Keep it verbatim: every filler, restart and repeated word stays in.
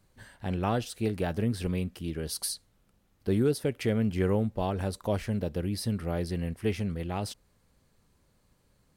and large-scale gatherings remain key risks. The U S Fed Chairman Jerome Powell has cautioned that the recent rise in inflation may last